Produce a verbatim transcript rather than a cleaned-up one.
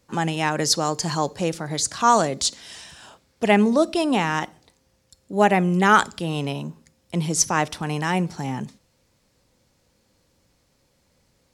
money out as well to help pay for his college. But I'm looking at what I'm not gaining in his five twenty-nine plan.